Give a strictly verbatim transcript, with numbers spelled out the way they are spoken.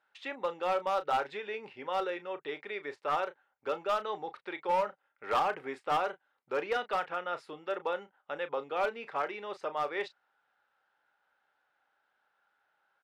પશ્ચિમ બંગાળમાં દાર્જિલિંગ હિમાલયનો ટેકરી વિસ્તાર, ગંગાનો મુખ ત્રિકોણ, રાઢ વિસ્તાર, દરિયાકાંઠાના સુંદરબન અને બંગાળની ખાડીનો સમાવેશ